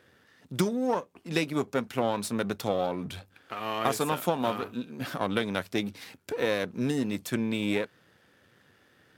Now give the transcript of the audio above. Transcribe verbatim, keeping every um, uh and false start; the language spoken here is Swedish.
Då lägger vi upp en plan som är betald. Ah, alltså någon form av ja. Ja, lögnaktig eh, miniturné.